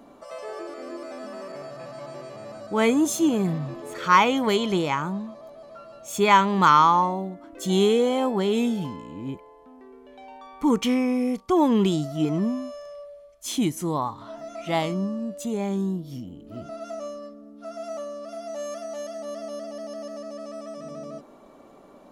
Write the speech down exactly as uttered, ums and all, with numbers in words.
文性才为良，相毛结为羽。不知洞里云，去作人间雨。